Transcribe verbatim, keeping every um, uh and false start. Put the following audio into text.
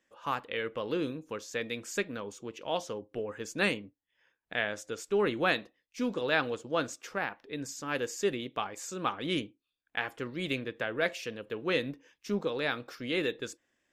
hot air balloon for sending signals which also bore his name. As the story went, Zhuge Liang was once trapped inside a city by Sima Yi. After reading the direction of the wind, Zhuge Liang created this